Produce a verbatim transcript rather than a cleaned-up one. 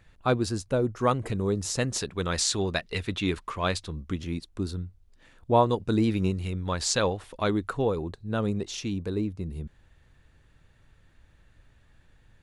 I was as though drunken or insensate when I saw that effigy of Christ on Brigitte's bosom. While not believing in him myself, I recoiled, knowing that she believed in him.